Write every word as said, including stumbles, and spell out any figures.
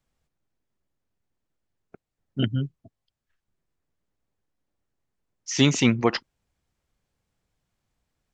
Uhum. Sim, sim, vou te